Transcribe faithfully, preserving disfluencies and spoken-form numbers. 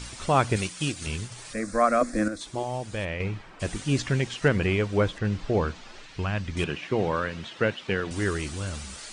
o'clock in the evening, they brought up in a small bay at the eastern extremity of Western Port, glad to get ashore and stretch their weary limbs.